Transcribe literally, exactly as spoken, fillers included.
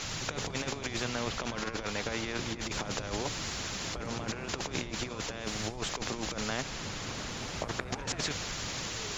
का कोई ना कोई रीज़न है उसका मर्डर करने का, ये ये दिखाता है वो। पर मर्डर तो कोई एक ही होता है, वो उसको प्रूव करना है। और कई वैसे